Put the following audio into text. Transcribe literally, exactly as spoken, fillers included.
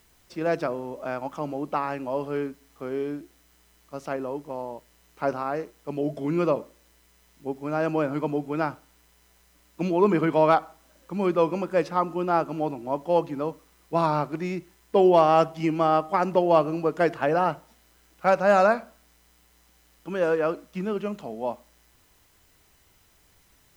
次咧就誒我舅母帶我去佢個細佬個太太個武館嗰度，武館啦，有冇人去過武館啊？咁我都未去過噶，咁去到咁啊，梗係參觀啦。咁我同我哥見到，哇！嗰啲刀啊、劍啊、關刀啊，咁啊，梗係睇啦。睇下睇下咧，咁啊有有見到嗰張圖喎。